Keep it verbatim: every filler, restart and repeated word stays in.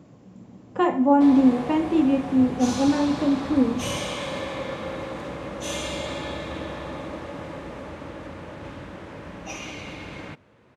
Kat Von D, Fenty Beauty and American Crew.